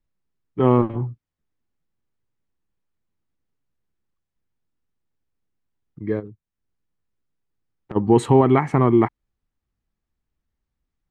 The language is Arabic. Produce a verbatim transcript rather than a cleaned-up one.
اه، جامد. طب بص، هو اللي احسن ولا